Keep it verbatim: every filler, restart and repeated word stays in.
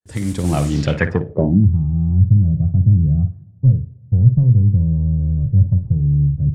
聽眾留言就直接講下今日禮拜發生嘅嘢啦。喂，我收到個 AirPods Pro